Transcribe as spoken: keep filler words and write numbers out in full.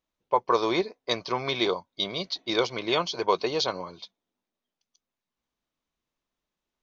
Pot produir entre un milió i mig i dos milions de botelles anuals.